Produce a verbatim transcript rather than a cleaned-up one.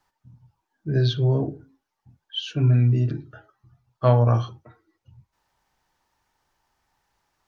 D azwaw s umendil awṛaɣ.